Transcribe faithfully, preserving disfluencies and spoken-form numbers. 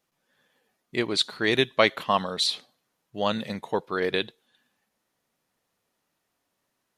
It was created by Commerce One Incorporated